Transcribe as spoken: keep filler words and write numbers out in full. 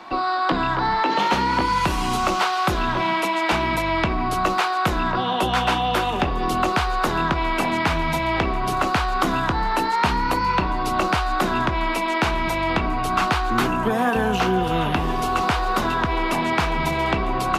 Не переживай,